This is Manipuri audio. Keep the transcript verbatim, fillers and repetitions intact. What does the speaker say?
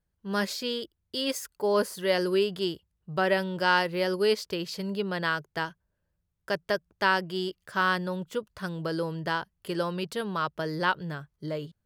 ꯃꯁꯤ ꯏꯁ ꯀꯣꯁꯠ ꯔꯦꯜꯋꯦꯒꯤ ꯋꯥꯔꯪꯒꯥ ꯔꯦꯜꯋꯦ ꯁ꯭ꯇꯦꯁꯟꯒꯤ ꯃꯅꯥꯛꯇ ꯀꯠꯇꯛꯇꯒꯤ ꯈꯥ ꯅꯣꯡꯆꯨꯞ ꯊꯪꯕꯂꯣꯝꯗ ꯀꯤꯂꯣꯃꯤꯇꯔ ꯃꯥꯄꯜ ꯂꯥꯞꯅ ꯂꯩ꯫